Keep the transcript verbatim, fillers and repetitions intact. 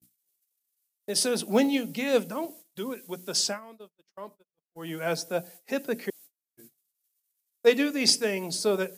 It says, when you give, don't do it with the sound of the trumpet before you, as the hypocrites do. They do these things so that